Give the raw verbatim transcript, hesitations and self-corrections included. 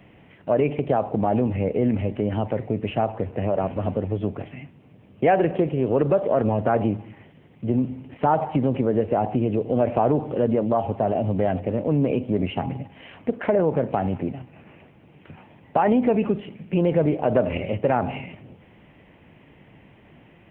और एक है कि आपको मालूम है, इल्म है कि यहाँ पर कोई पेशाब करता है और आप वहाँ पर वुज़ू कर रहे हैं। याद रखिए कि गुर्बत और मोहताजी जिन सात चीज़ों की वजह से आती है, जो उमर फारूक रज़ी अल्लाह ताला अन्हु बयान करें, उनमें एक ये भी शामिल है। तो खड़े होकर पानी पीना, पानी का भी कुछ पीने का भी अदब है, एहतराम है।